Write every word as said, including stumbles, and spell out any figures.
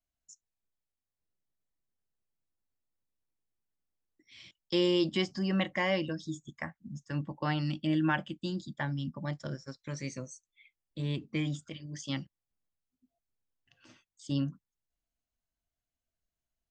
Eh, yo estudio mercadeo y logística. Estoy un poco en, en el marketing y también como en todos esos procesos eh, de distribución. Sí.